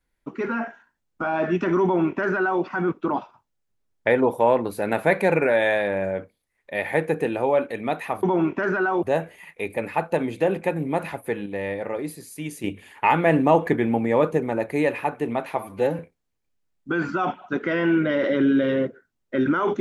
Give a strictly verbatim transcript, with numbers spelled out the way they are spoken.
وكده. فدي تجربه ممتازه لو حابب تروحها. حلو خالص. انا فاكر آه، آه، حته اللي هو المتحف تجربه ممتازه لو ده. آه، كان حتى مش ده اللي كان المتحف ال- الرئيس السيسي عمل موكب المومياوات الملكيه لحد المتحف ده. بالظبط، كان ال- الموكب